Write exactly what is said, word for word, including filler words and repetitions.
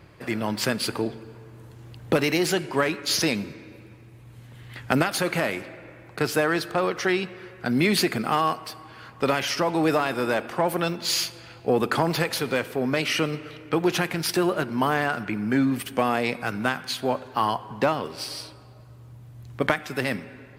nonsensical, but it is a great thing. And that's okay, because there is poetry and music and art that I struggle with either their provenance or the context of their formation, but which I can still admire and be moved by, and that's what art does. But back to the hymn.